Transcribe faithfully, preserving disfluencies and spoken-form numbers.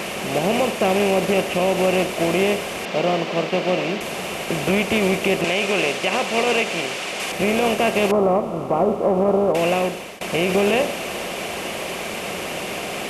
मोहम्मद शामी छह ओवर कोड़े रन खर्च कर दुईटी विकेट नहीं गले जहाँफल कि श्रीलंका केवल बाईस ओवर ऑल आउट हो गले